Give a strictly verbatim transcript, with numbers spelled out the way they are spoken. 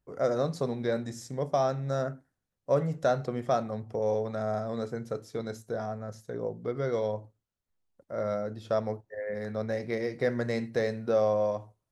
Allora, non sono un grandissimo fan, ogni tanto mi fanno un po' una, una sensazione strana, ste robe, però eh, diciamo che non è che, che me ne intendo